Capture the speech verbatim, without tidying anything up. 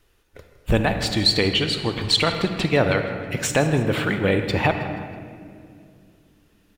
The next two stages were constructed together, extending the freeway to Hep.